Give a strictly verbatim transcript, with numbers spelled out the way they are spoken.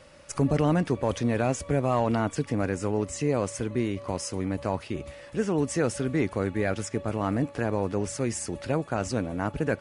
U Europskom parlamentu počinje rasprava o nacrtima rezolucije o Srbiji i Kosovu i Metohiji. Rezolucija o Srbiji koju bi Evropski parlament trebao da usvoji sutra ukazuje na napredak